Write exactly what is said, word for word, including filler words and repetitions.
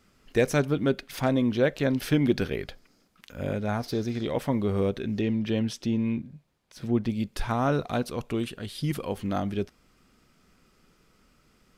Derzeit wird mit Finding Jack ja ein Film gedreht. Äh, da hast du ja sicherlich auch von gehört, in dem James Dean sowohl digital als auch durch Archivaufnahmen wieder